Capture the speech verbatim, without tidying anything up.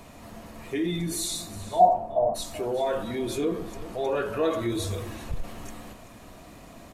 He is not a steroid user or a drug user.